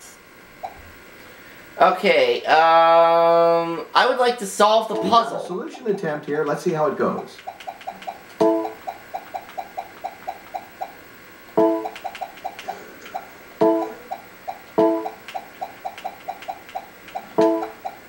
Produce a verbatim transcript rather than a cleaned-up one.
Okay, um, I would like to solve the puzzle. We got a solution attempt here. Let's see how it goes.